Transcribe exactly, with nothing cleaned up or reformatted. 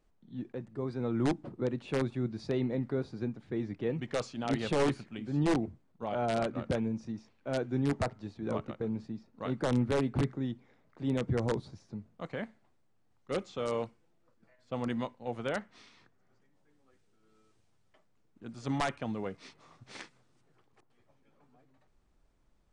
you, it goes in a loop where it shows you the same ncurses interface again. Because you now it you have shows the new right, uh, right, dependencies, uh, the new packages without right, dependencies. Right. You can very quickly clean up your whole system. Okay, good. So somebody mo over there. Yeah, there's a mic on the way.